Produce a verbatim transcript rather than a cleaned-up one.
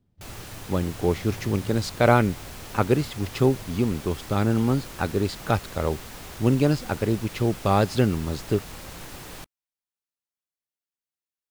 وۄنۍ کٲشُر چھُ وٕنکیٚنس کران اگر أسۍ وٕچھو یِم دوستانن منٛز اگر أسۍ کتھ کرو وٕنکیٚنس اگرے وٕچھو بازرن منٛز تہٕ